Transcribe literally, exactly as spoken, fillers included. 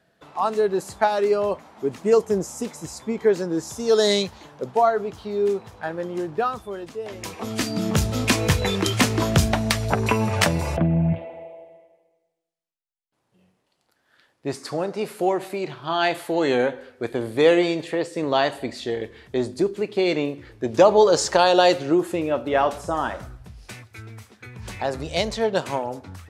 Under this patio with built-in six speakers in the ceiling, a barbecue, and when you're done for the day. This twenty-four feet high foyer with a very interesting light fixture is duplicating the double skylight roofing of the outside. As we enter the home,